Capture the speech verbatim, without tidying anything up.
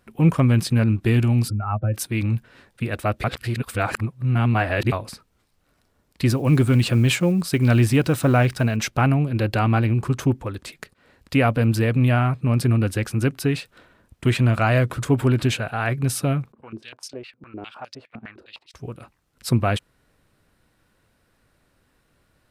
unkonventionellen Bildungs- und Arbeitswegen wie etwa aus. Diese ungewöhnliche Mischung signalisierte vielleicht eine Entspannung in der damaligen Kulturpolitik, die aber im selben Jahr neunzehnhundertsechsundsiebzig durch eine Reihe kulturpolitischer Ereignisse grundsätzlich und nachhaltig beeinträchtigt wurde. Zum Beispiel